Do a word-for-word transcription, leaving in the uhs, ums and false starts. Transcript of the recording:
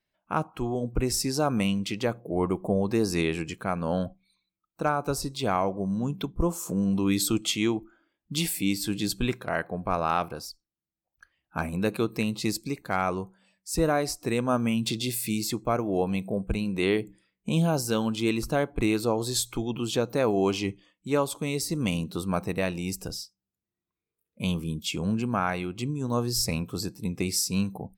atuam precisamente de acordo com o desejo de Kanon. Trata-se de algo muito profundo e sutil, difícil de explicar com palavras. Ainda que eu tente explicá-lo, será extremamente difícil para o homem compreender, em razão de ele estar preso aos estudos de até hoje e aos conhecimentos materialistas. Em vinte e um de maio de mil novecentos e trinta e cinco,